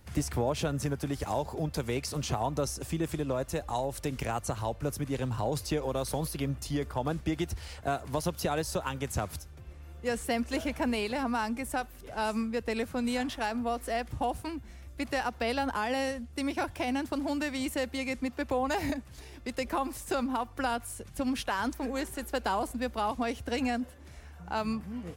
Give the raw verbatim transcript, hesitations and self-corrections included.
Die Squashern sind natürlich auch unterwegs und schauen, dass viele, viele Leute auf den Grazer Hauptplatz mit ihrem Haustier oder sonstigem Tier kommen. Birgit, äh, was habt ihr alles so angezapft? Ja, sämtliche Kanäle haben wir angezapft. Ähm, wir telefonieren, schreiben WhatsApp, hoffen. Bitte Appell an alle, die mich auch kennen von Hundewiese, Birgit mit Bebohne. Bitte kommt zum Hauptplatz, zum Stand vom U S C zweitausend. Wir brauchen euch dringend. Ähm,